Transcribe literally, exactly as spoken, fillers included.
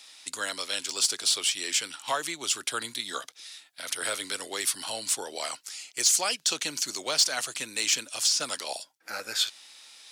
the Graham Evangelistic Association, Harvey was returning to Europe after having been away from home for a while. His flight took him through the West African nation of Senegal. Uh, this